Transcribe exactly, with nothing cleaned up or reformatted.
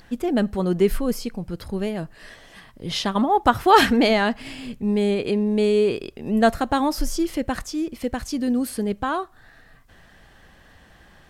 même pour nos défauts aussi qu'on peut trouver euh, charmants parfois, mais, euh, mais, mais notre apparence aussi fait partie, fait partie de nous. Ce n'est pas...